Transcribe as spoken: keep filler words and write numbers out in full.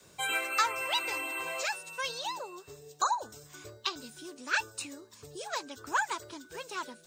A ribbon just for you. Oh, and if you'd like to, you and a grown-up can print out a